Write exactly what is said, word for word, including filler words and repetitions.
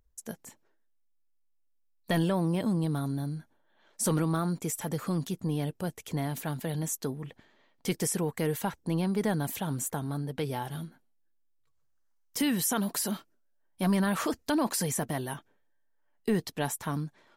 Den långe unge mannen, som romantiskt hade sjunkit ner på ett knä framför hennes stol, tycktes råka ur fattningen vid denna framstammande begäran. Tusan också! Jag menar sjutton också, Isabella! Utbrast han